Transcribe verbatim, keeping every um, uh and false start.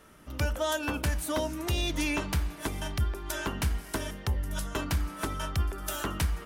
به قلب تو میدی